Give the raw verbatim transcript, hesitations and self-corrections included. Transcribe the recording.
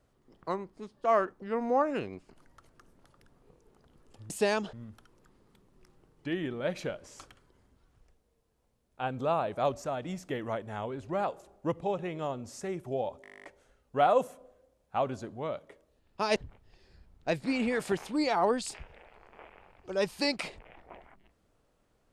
um, to start your mornings. Sam? Mm. Delicious. And live outside Eastgate right now is Ralph, reporting on Safe Walk. Ralph, how does it work? Hi. I've been here for three hours, but I think